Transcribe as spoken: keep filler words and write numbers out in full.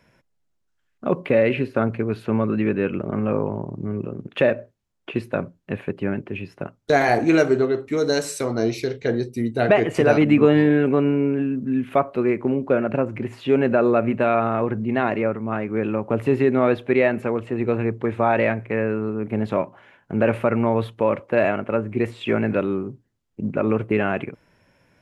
Ok, ci sta anche questo modo di vederlo. Non lo- non lo- Cioè, ci sta, effettivamente ci sta. Cioè, io la vedo che più adesso è una ricerca di attività Beh, che se ti la vedi con danno. il, con il fatto che comunque è una trasgressione dalla vita ordinaria ormai quello, qualsiasi nuova esperienza, qualsiasi cosa che puoi fare, anche, che ne so, andare a fare un nuovo sport, è una trasgressione dal- dall'ordinario.